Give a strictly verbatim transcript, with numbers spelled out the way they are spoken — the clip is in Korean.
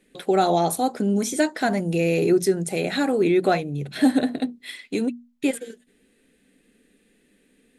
돌아와서 근무 시작하는 게 요즘 제 하루 일과입니다. 유미께서